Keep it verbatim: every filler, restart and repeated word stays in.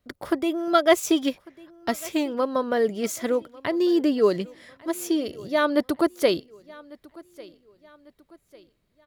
ꯈꯨꯗꯤꯡꯃꯛ ꯑꯁꯤꯒꯤ ꯑꯁꯦꯡꯕ ꯃꯃꯜꯒꯤ ꯁꯔꯨꯛ ꯑꯅꯤꯗ ꯌꯣꯜꯂꯤ꯫ ꯃꯁꯤ ꯌꯥꯝꯅ ꯇꯨꯀꯠꯆꯩ꯫